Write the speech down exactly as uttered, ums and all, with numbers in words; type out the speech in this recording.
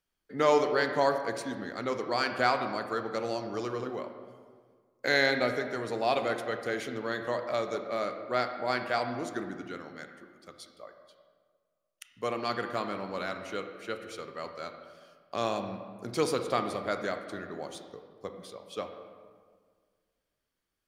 know that Rand Carth, excuse me, I know that Ryan Cowden and Mike Vrabel got along really, really well. And I think there was a lot of expectation that, Ryan, uh, that uh, Ryan Cowden was going to be the general manager of the Tennessee Titans. But I'm not going to comment on what Adam Schefter said about that um, until such time as I've had the opportunity to watch the clip myself. So.